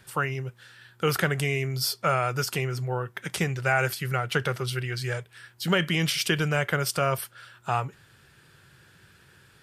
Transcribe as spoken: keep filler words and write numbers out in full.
frame, those kind of games. Uh, this game is more akin to that if you've not checked out those videos yet. So you might be interested in that kind of stuff. Um,